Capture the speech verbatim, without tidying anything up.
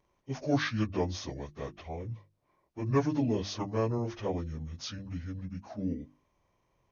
Of course she had done so at that time, but nevertheless her manner of telling him had seemed to him to be cruel.